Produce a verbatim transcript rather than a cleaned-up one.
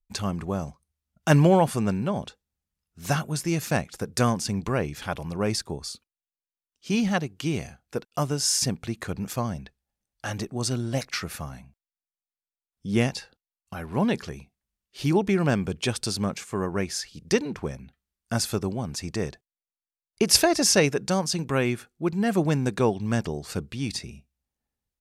timed well. And more often than not, that was the effect that Dancing Brave had on the racecourse. He had a gear that others simply couldn't find, and it was electrifying. Yet, ironically, he will be remembered just as much for a race he didn't win as for the ones he did. It's fair to say that Dancing Brave would never win the gold medal for beauty,